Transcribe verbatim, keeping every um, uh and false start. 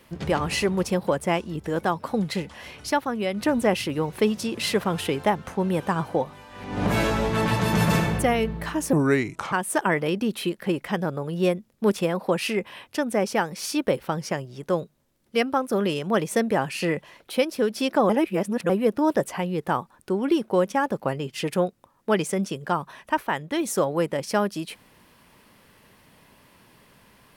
表示目前火灾已得到控制，消防员正在使用飞机释放水弹扑灭大火。在卡斯卡斯尔雷地区可以看到浓烟，目前火势正在向西北方向移动。联邦总理莫里森表示，全球机构越来越多地参与到独立国家的管理之中。莫里森警告，他反对所谓的消极权。